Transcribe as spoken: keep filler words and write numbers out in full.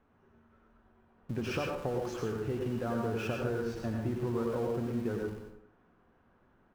The shop folks were taking down their shutters and people were opening their